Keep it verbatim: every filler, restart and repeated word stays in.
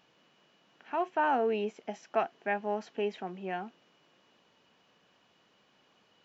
how far away is Ascott Raffles Place from here